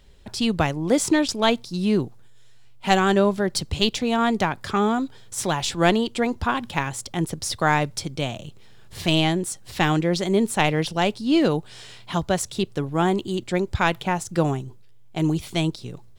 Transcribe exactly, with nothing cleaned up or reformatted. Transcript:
To you by listeners like you. Head on over to patreon.com slash Run Eat Drink Podcast and subscribe today. Fans, founders, and insiders like you help us keep the Run Eat Drink Podcast going, and we thank you.